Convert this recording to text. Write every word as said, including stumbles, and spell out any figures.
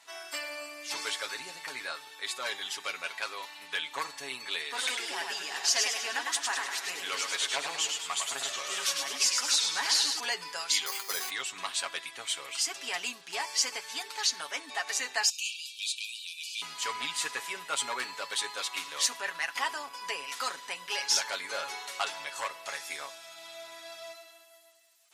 Su pescadería de calidad está en el supermercado del Corte Inglés. Porque día a día seleccionamos para ustedes los pescados más frescos, los mariscos más suculentos y los precios más apetitosos. Sepia limpia, setecientas noventa pesetas. Pincho, mil setecientas noventa pesetas kilo. Supermercado del Corte Inglés. La calidad al mejor precio.